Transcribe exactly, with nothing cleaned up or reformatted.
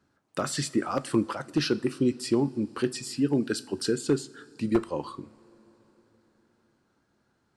Das ist die Art von praktischer Definition und Präzisierung des Prozesses, die wir brauchen.